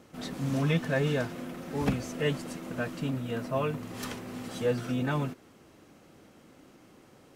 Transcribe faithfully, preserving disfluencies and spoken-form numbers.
Mulika here, who is aged thirteen years old, she has been out